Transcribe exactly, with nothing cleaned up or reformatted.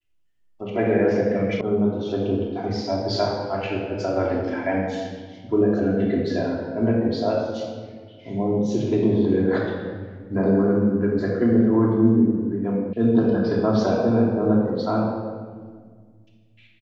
مش فاكر مثلا كان مش مهم انت الصيف بتمتحن الساعة تسعة، ما عادش بتسأل على الامتحان، بقول لك انا كام ساعة، عندك كام ساعة؟ المهم الست تنزل. ده المهم انت مذاكرين من اول يوم بينام، انت اللي هتسيبها في ساعتين هتنام لك كام ساعة؟